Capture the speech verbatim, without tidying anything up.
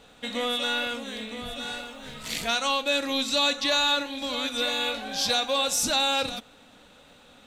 خراب روزا گرم بودن، شبا سرد